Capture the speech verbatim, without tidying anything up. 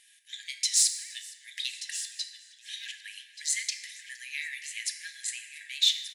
wanted to smooth, repeat, repeatedly, presenting the familiarity as well as the information.